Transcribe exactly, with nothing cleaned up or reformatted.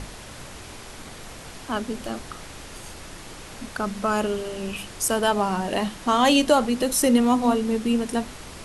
अभी तक गब्बर सदाबहार है। हाँ, ये तो अभी तक सिनेमा हॉल में भी मतलब